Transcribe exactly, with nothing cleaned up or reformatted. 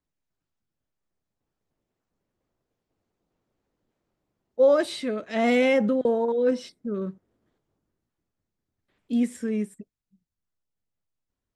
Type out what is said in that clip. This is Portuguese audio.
Osho, é do Osho. Isso, isso.